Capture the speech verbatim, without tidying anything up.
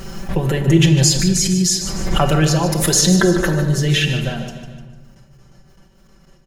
of the indigenous species are the result of a single colonization event.